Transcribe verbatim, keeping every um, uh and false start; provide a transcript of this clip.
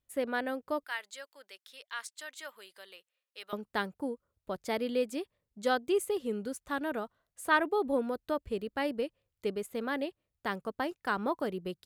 ସେମାନଙ୍କ କାର୍ଯ୍ୟକୁ ଦେଖି ଆଶ୍ଚର୍ଯ୍ୟ ହୋଇଗଲେ ଏବଂ ତାଙ୍କୁ ପଚାରିଲେ ଯେ ଯଦି ସେ ହିନ୍ଦୁସ୍ଥାନର ସାର୍ବଭୌମତ୍ଵ ଫେରି ପାଇବେ ତେବେ ସେମାନେ ତାଙ୍କ ପାଇଁ କାମ କରିବେ କି?